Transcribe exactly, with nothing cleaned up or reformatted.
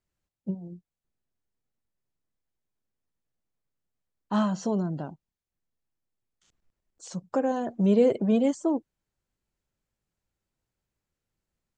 うん。ああ、そうなんだ。そっから見れ、見れそう。